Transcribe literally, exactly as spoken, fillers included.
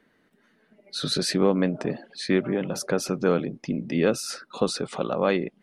Sucesivamente, sirvió en las casas de Valentín Díaz, Josefa Lavalle.